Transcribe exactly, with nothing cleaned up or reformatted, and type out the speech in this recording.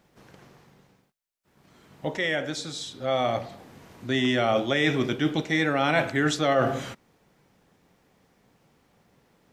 Okay, uh, this is uh, the uh, lathe with the duplicator on it. Here's our